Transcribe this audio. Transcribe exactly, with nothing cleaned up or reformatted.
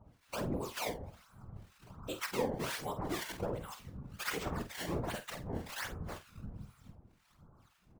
but you will know each door what is going on.